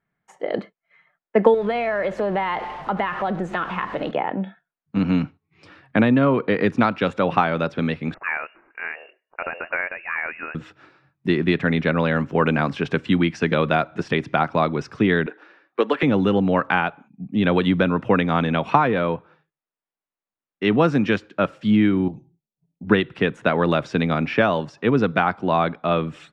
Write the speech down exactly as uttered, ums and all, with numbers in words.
The goal there is so that a backlog does not happen again. Mm-hmm. And I know it's not just Ohio that's been making the, the Attorney General Aaron Ford announced just a few weeks ago that the state's backlog was cleared. But looking a little more at, you know, what you've been reporting on in Ohio, it wasn't just a few rape kits that were left sitting on shelves. It was a backlog of